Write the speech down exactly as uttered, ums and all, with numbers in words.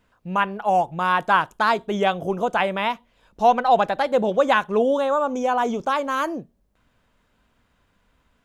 มันออกมาจากใต้เตียงคุณเข้าใจไหมพอมันออกมาจากใต้เตียงผมก็อยากรู้ไงว่ามันมีอะไรอยู่ใต้นั้น